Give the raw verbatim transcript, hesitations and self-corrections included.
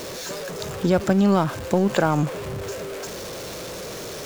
Я поняла, по утрам.